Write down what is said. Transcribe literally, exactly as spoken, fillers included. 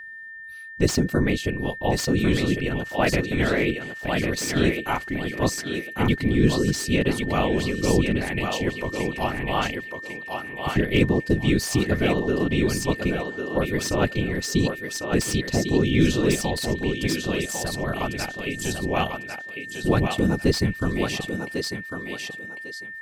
This information will also usually be on the flight itinerary that you receive after you book, and you can usually see it as well when you go to manage your booking online. If you're able to view seat availability when booking, or if you're selecting your seat, the seat type will usually also be displayed somewhere on that page as well. Once you have this information,